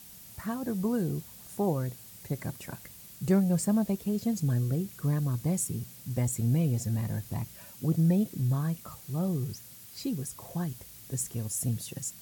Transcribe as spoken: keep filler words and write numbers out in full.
powder blue Ford pickup truck. During those summer vacations, my late Grandma Bessie, Bessie May as a matter of fact, would make my clothes. She was quite the skilled seamstress.